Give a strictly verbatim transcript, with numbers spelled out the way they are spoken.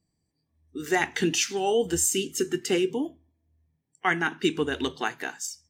that control the seats at the table are not people that look like us.